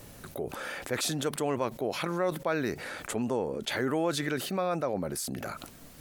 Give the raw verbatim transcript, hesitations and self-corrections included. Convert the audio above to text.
백신 접종을 받고 하루라도 빨리 좀 더 자유로워지기를 희망한다고 말했습니다.